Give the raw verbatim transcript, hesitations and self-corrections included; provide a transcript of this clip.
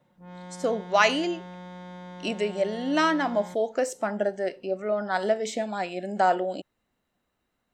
so while இது எல்லாம் நம்ம ஃபோக்கஸ் பண்ணுறது எவ்வளோ நல்ல விஷயமா இருந்தாலும்